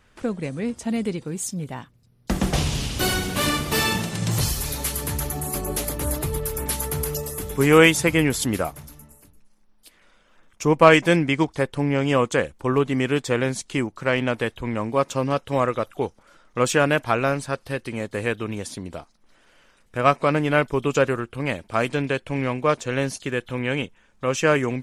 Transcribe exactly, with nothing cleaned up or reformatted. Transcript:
프로그램을 전해드리고 있습니다. 브이오에이 세계뉴스입니다. 조 바이든 미국 대통령이 어제 볼로디미르 젤렌스키 우크라이나 대통령과 전화통화를 갖고 러시아 내 반란 사태 등에 대해 논의했습니다. 백악관은 이날 보도자료를 통해 바이든 대통령과 젤렌스키 대통령이 러시아 용,